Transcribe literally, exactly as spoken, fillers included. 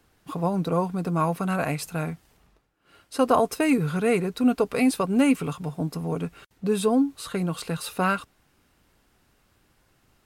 gewoon droog met de mouw van haar ijstrui. Ze hadden al twee uur gereden toen het opeens wat nevelig begon te worden. De zon scheen nog slechts vaag